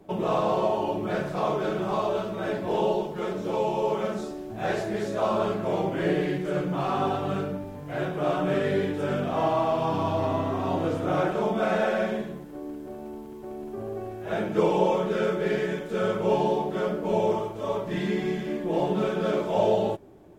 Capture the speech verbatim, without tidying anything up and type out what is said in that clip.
Blauw met gouden hallen, met wolken torens, hij kristallen, kometen, manen en planeten, alles draait om mij. En door de witte wolkenpoort tot diep onder de golf.